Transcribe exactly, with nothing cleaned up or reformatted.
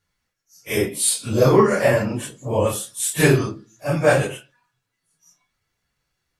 Its lower end was still embedded.